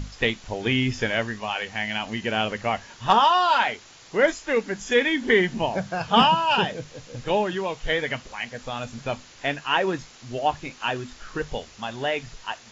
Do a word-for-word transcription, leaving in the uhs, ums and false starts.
state police and everybody hanging out. We get out of the car. Hi! We're stupid city people. Hi! Go, are you okay? They got blankets on us and stuff. And I was walking. I was crippled. My legs, I,